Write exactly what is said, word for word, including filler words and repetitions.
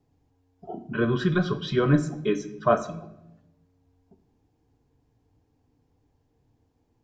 Reducir las opciones es fácil.